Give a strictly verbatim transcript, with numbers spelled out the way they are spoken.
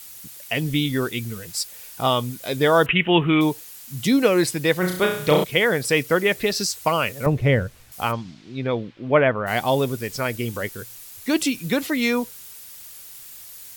envy your ignorance. Um, there are people who do notice the difference, but don't care and say thirty F P S is fine. I don't care. Um, you know, whatever. I, I'll live with it. It's not a game breaker. Good to good for you.